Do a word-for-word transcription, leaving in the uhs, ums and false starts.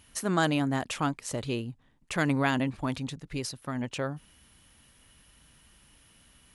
"It's the money on that trunk," said he, turning round and pointing to the piece of furniture.